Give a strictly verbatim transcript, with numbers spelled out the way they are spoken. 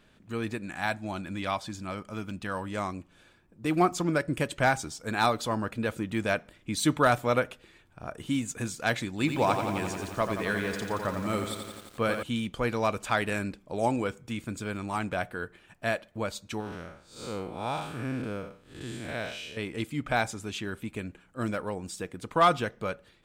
really didn't add one in the offseason other, other than Daryl Young. They want someone that can catch passes, and Alex Armour can definitely do that. He's super athletic. Uh, he's his actually lead blocking is, is probably the area he has to work on the most, but he played a lot of tight end along with defensive end and linebacker at West Georgia. So, uh, a, a few passes this year if he can earn that role and stick. It's a project, but